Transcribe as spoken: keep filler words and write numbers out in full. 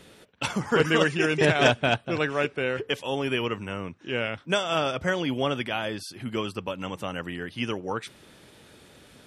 when they were here in town. They're like right there. If only they would have known. Yeah. No, uh, apparently one of the guys who goes to Button-Up-A-Thon every year, he either works